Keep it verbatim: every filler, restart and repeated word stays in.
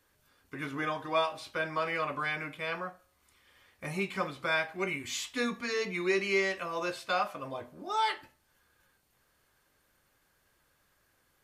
because we don't go out and spend money on a brand new camera. And he comes back, what are you, stupid, you idiot, and all this stuff. And I'm like, what?